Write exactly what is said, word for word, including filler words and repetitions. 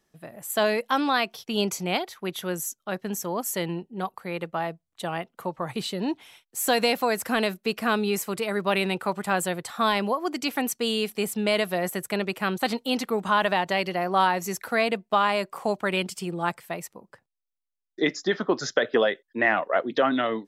So unlike the internet, which was open source and not created by a giant corporation, so therefore it's kind of become useful to everybody and then corporatized over time, what would the difference be if this metaverse that's going to become such an integral part of our day-to-day lives is created by a corporate entity like Facebook? It's difficult to speculate now, right? We don't know